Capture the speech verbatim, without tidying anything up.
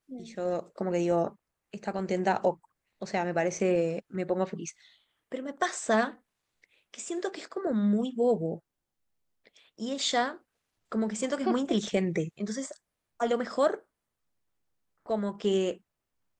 y Mm. yo como que digo, está contenta o, o sea, me parece, me pongo feliz. Pero me pasa que siento que es como muy bobo y ella como que siento que es muy inteligente. Entonces, a lo mejor como que